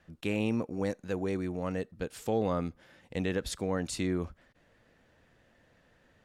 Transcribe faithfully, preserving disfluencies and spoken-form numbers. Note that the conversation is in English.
game went the way we wanted, but Fulham ended up scoring two.